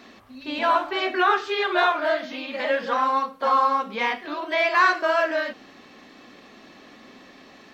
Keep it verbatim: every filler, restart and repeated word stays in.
Qui ont fait blanchir leur logis, j'entends bien tourner la mélodie.